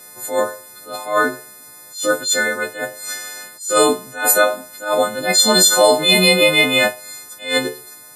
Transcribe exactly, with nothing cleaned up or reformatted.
for the hard surface area right there. So that's that, that one. The next one is called Mia Mia Mia Mia Mia. And